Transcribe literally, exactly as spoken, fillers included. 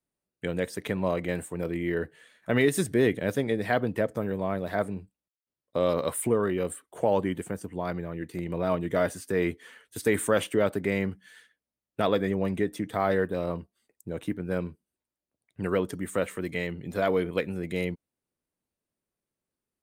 you know, next to Kinlaw again for another year. I mean, it's just big. I think it, having depth on your line, like having uh, a flurry of quality defensive linemen on your team, allowing your guys to stay to stay fresh throughout the game, not letting anyone get too tired. Um, you know, keeping them, you know, relatively fresh for the game. And so that way, late into the game,